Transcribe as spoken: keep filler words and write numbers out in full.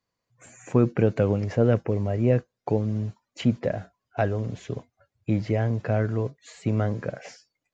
Fue protagonizada por María Conchita Alonso y Jean Carlo Simancas.